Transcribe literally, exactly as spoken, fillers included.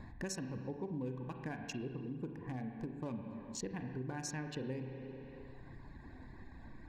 Các sản phẩm ô cốp mới của Bắc Kạn chủ yếu thuộc lĩnh vực hàng thực phẩm, xếp hạng từ ba sao trở lên.